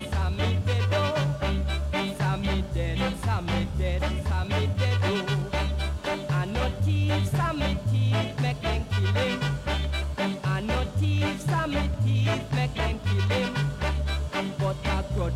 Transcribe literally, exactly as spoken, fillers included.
Sammy dead, oh. Sammy dead, Sammy dead, Sammy dead, oh. I no thief, Sammy thief, make them kill him. I no thief, Sammy thief, make them kill him. But I